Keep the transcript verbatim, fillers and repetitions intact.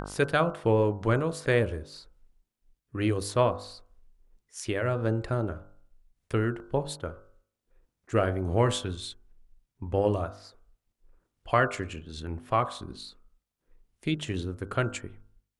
Set out for Buenos Aires. Rio Sauce. Sierra Ventana. Third Posta. Driving horses. Bolas. Partridges and foxes. Features of the country.